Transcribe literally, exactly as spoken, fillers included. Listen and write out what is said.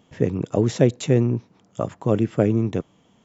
an outside chance of qualifying the